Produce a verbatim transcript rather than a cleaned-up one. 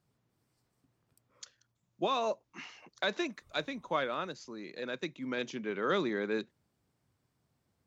Well, I think I think quite honestly, and I think you mentioned it earlier, that